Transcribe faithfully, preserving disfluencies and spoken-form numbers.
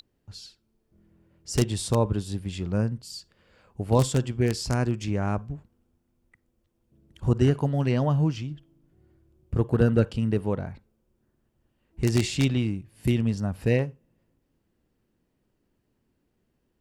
Sede sóbrios e vigilantes, o vosso adversário, o diabo, rodeia como um leão a rugir, procurando a quem devorar. Resisti-lhe firmes na fé,